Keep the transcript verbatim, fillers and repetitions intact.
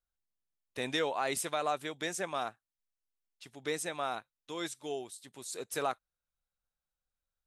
Entendeu? Aí você vai lá ver o Benzema. Tipo, o Benzema, dois gols, tipo, sei lá,